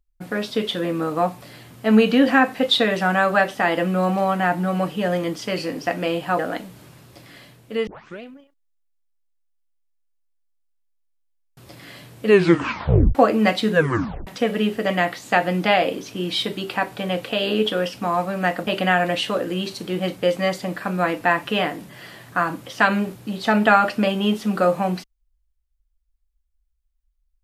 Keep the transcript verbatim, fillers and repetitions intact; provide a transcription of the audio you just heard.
for suture removal. And we do have pictures on our website of normal and abnormal healing incisions that may help healing. It is extremely It is important that you live activity for the next seven days. He should be kept in a cage or a small room, like taken out on a short leash to do his business and come right back in. Um, some some dogs may need some go home